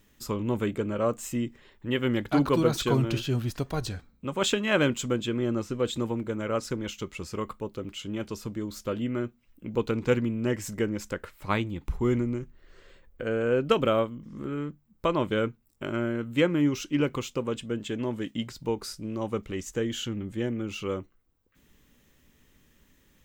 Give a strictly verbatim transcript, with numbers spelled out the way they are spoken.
nowej generacji. Nie wiem, jak długo będziemy... A która skończy się w listopadzie. No właśnie nie wiem, czy będziemy je nazywać nową generacją jeszcze przez rok potem, czy nie, to sobie ustalimy, bo ten termin next gen jest tak fajnie płynny. E, dobra, e, panowie, e, wiemy już, ile kosztować będzie nowy Xbox, nowe PlayStation, wiemy, że